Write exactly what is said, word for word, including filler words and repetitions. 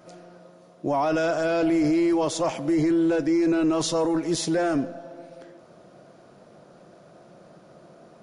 وعلى آله وصحبه الذين نصروا الإسلام